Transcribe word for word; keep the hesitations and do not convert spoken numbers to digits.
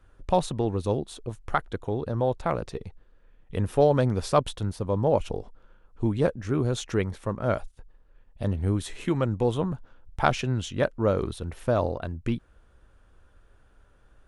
possible results of practical immortality, informing the substance of a mortal, who yet drew her strength from earth, and in whose human bosom passions yet rose and fell and beat.